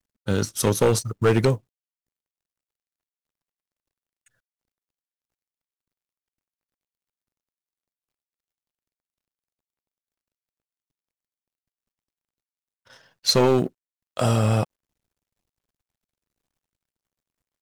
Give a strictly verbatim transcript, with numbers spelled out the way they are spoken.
Uh, so it's all ready to go. So, uh,